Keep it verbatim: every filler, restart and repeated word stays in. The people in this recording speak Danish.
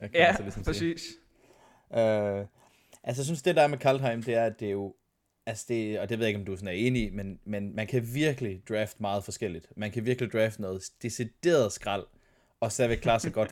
kan ja, så ligesom præcis. Uh, altså, jeg synes, det der med Kaldheim, det er, at det er jo, altså det, og det ved jeg ikke, om du sådan er enig i, men, men man kan virkelig draft meget forskelligt. Man kan virkelig draft noget decideret skrald, og stadigvæk klare sig godt